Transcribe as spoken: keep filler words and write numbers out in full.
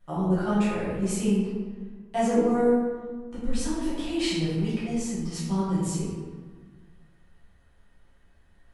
On the contrary, he seemed, as it were, the personification of weakness and despondency.